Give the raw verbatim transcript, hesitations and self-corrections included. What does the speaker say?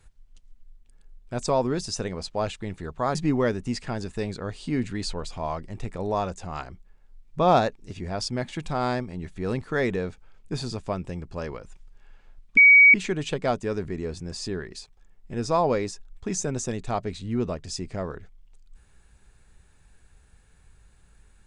That's all there is to setting up a splash screen for your project. Be aware that these kinds of things are a huge resource hog and take a lot of time. But if you have some extra time and you're feeling creative, this is a fun thing to play with. Be sure to check out the other videos in this series. And as always, please send us any topics you would like to see covered.